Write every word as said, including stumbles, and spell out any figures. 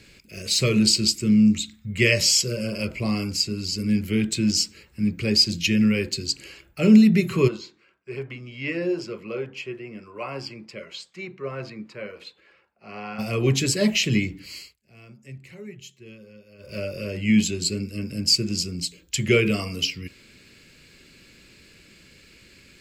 uh, solar systems, gas uh, appliances and inverters, and in places generators, only because there have been years of load shedding and rising tariffs, steep rising tariffs, uh, which has actually um, encouraged uh, uh, uh, users and, and, and citizens to go down this route.